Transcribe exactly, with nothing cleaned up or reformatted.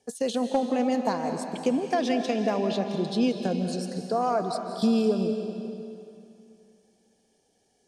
sejam complementares, porque muita gente ainda hoje acredita nos escritórios que